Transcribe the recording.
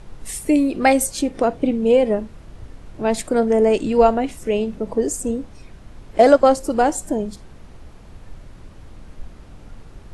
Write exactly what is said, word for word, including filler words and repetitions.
Sim, mas tipo, a primeira, eu acho que o nome dela é You Are My Friend, uma coisa assim. Ela eu gosto bastante.